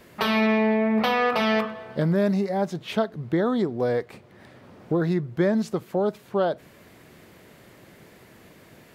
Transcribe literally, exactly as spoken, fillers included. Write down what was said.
And then he adds a Chuck Berry lick where he bends the fourth fret